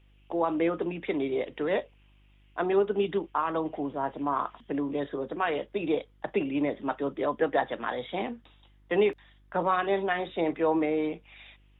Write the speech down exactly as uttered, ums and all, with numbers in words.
ကိုကမေယုသမီးဖြစ်နေတဲ့အတွက်အမျိုးသမီးတို့အားလုံးကိုစားကျမဘယ်လိုလဲဆိုတော့ကျမရဲ့သိတဲ့အသိလေးနဲ့ကျမပြောပြောပြောပြချင်ပါတယ်ရှင်ဒီနေ့ကဘာနဲ့နှိုင်းရှင်ပြောမယ်